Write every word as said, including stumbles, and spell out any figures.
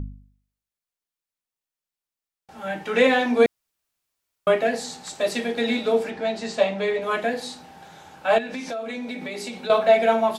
Uh, today I am going to inverters, specifically low frequency sine wave inverters. I will be covering the basic block diagram of